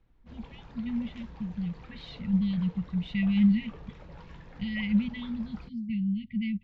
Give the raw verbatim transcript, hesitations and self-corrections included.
Toprağımız yumuşak toprakmış. O daha da kötü bir şey bence. Ee, binamız otuz yıllık.